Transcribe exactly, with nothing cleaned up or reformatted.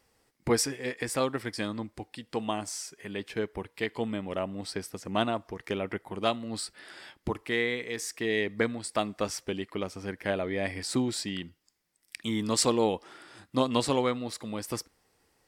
Pues he, he estado reflexionando un poquito más el hecho de por qué conmemoramos esta semana, por qué la recordamos, por qué es que vemos tantas películas acerca de la vida de Jesús y, y no solo, no, no solo vemos como estas